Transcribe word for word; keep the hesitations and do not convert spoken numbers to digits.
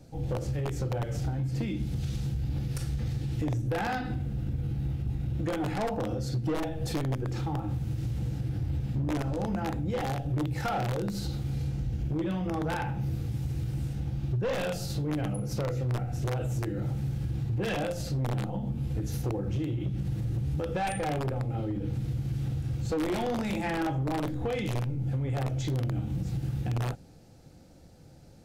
plus a sub x times t. Is that going to help us get to the time? No, not yet, because we don't know that. This, we know, it starts from rest, so that's zero. This, we know, it's four g, but that guy we don't know either. So we only have one equation, and we have two unknowns. And that's